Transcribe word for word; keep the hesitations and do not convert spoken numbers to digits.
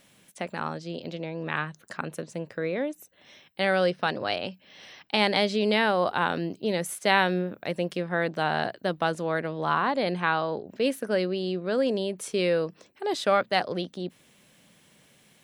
technology, engineering, math, concepts, and careers in a really fun way. And as you know, um, you know, STEM, I think you've heard the the buzzword a lot, and how basically we really need to kind of shore up that leaky